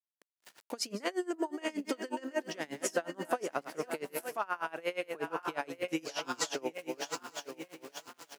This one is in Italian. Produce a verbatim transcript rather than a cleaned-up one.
Così nel momento dell'emergenza non fai altro che fare quello che hai deciso.